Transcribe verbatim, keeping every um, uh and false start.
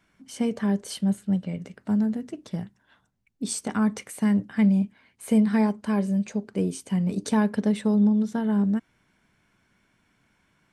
Şey tartışmasına girdik. Bana dedi ki işte artık sen hani senin hayat tarzın çok değişti. Hani iki arkadaş olmamıza rağmen